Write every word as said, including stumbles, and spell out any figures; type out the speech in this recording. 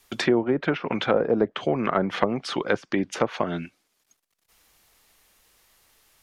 theoretisch unter Elektroneneinfang zu Sb zerfallen.